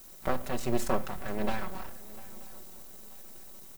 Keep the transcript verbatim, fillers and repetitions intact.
ก็ใช้ชีวิตโสดต่อไปไม่ได้หรอวะ